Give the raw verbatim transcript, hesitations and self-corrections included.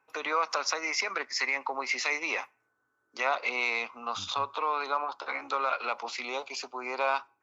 periodo hasta el seis de diciembre, que serían como dieciséis días. Ya eh, nosotros, digamos, teniendo la, la posibilidad que se pudiera